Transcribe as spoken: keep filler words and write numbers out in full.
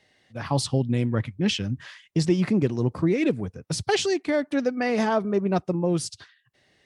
the household name recognition, is that you can get a little creative with it, especially a character that may have maybe not the most